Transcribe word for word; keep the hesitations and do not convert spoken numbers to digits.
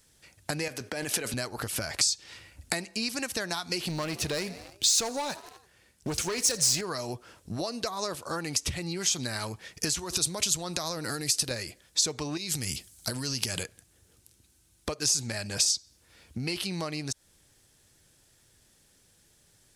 and they have the benefit of network effects. And even if they're not making money today, so what? With rates at zero, one dollar of earnings ten years from now is worth as much as one dollar in earnings today. So believe me, I really get it. But this is madness. Making money in the